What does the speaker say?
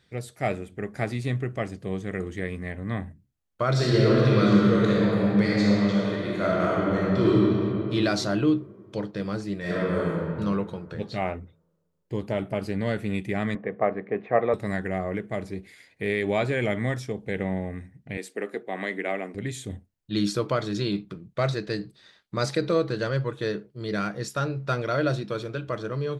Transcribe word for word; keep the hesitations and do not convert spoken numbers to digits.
Los casos, pero casi siempre, parce, todo se reduce a dinero, ¿no? Parce, y en últimas yo creo que no compensa uno sacrificar la juventud y la salud por temas dinero, weón. No lo compensa. Total, total, parce, no, definitivamente, parce, qué charla tan agradable, parce. Eh, voy a hacer el almuerzo, pero eh, espero que podamos ir hablando, listo. Listo, parce, sí, p- parce, te, más que todo te llame porque, mira, es tan, tan grave la situación del parcero mío